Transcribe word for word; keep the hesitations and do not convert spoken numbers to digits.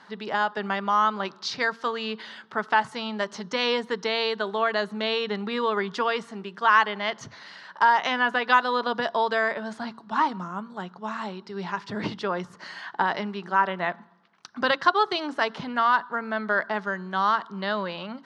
to be up, and my mom like cheerfully professing that today is the day the Lord has made and we will rejoice and be glad in it. Uh, and as I got a little bit older, it was like, why, Mom? Like, why do we have to rejoice uh, and be glad in it? But a couple of things I cannot remember ever not knowing